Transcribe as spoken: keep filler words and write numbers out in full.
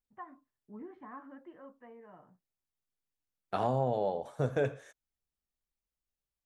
但我又想要喝第二杯了。然后